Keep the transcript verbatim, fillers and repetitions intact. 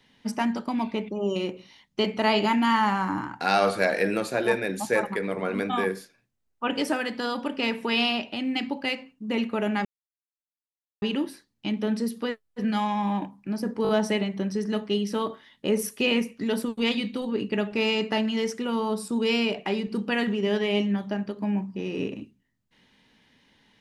es tanto como que te, te traigan a, Ah, o sea, él no sale la en el set que plataforma. normalmente No, es. porque sobre todo porque fue en época del coronavirus, entonces pues no, no se pudo hacer. Entonces lo que hizo es que lo sube a YouTube y creo que Tiny Desk lo sube a YouTube, pero el video de él no tanto como que